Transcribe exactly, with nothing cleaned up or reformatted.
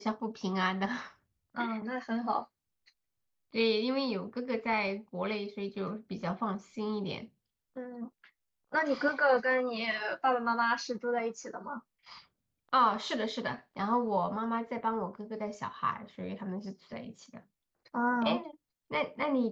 相互平安的。嗯，那很好。对，因为有哥哥在国内，所以就比较放心一点。嗯，那你哥哥跟你爸爸妈妈是住在一起的吗？哦，是的，是的。然后我妈妈在帮我哥哥带小孩，所以他们是住在一起的。哎，啊，那那你